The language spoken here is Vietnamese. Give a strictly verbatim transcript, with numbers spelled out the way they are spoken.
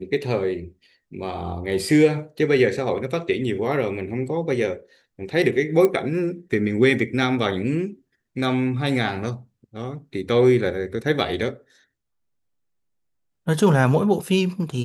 cái thời mà ngày xưa, chứ bây giờ xã hội nó phát triển nhiều quá rồi, mình không có bây giờ mình thấy được cái bối cảnh về miền quê Việt Nam vào những năm hai ngàn đâu. Đó thì tôi là tôi thấy vậy đó. Nói chung là mỗi bộ phim thì